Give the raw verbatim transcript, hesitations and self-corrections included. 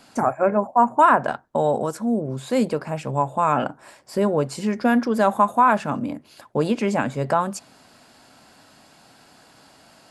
小时候是画画的，我我从五岁就开始画画了，所以我其实专注在画画上面。我一直想学钢琴。